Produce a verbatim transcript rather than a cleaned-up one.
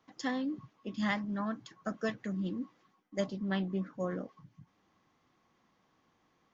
At that time it had not occurred to him that it might be hollow.